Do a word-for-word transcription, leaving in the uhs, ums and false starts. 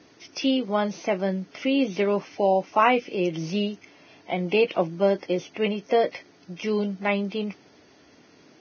T one seven three zero four five eight Z and date of birth is twenty-third June nineteen